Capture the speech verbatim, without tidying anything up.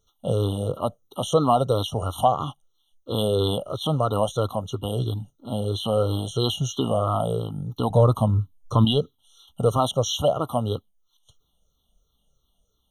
Øh, og, og sådan var det, da jeg tog herfra. Øh, og sådan var det også, da jeg kom tilbage igen. Øh, så, så jeg synes, det var, øh, det var godt at komme, komme hjem. Men det var faktisk også svært at komme hjem.